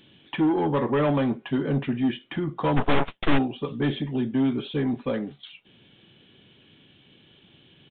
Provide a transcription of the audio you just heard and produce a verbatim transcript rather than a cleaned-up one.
too overwhelming to introduce two complex tools that basically do the same things.